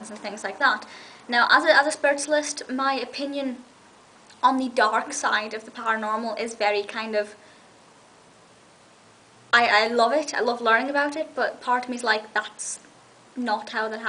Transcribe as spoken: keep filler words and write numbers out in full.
and things like that. Now, as a, as a spiritualist, my opinion on the dark side of the paranormal is very kind of, I, I love it, I love learning about it, but part of me is like, that's not how that